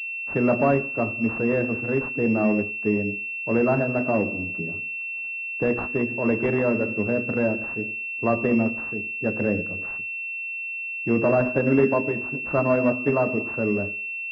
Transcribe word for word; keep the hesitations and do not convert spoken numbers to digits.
sillä paikka, missä Jeesus ristiinnaulittiin, oli lähellä kaupunkia. Teksti oli kirjoitettu hebreaksi, latinaksi ja kreikaksi. Juutalaisten ylipapit sanoivat Pilatukselle,